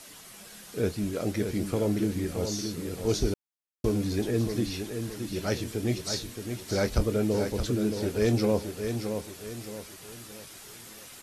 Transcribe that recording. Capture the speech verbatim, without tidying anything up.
die Angeblichen wie aus Russland, die sind endlich, die reichen für nichts. Vielleicht haben wir dann noch ein paar zusätzliche Ranger.